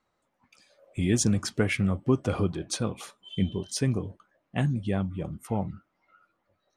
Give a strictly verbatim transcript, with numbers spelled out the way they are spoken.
He is an expression of Buddhahood itself, in both single and yab-yum form.